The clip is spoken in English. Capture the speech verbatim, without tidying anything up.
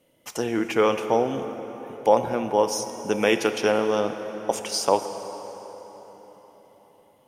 After he returned home, Bonham was the Major General of the South.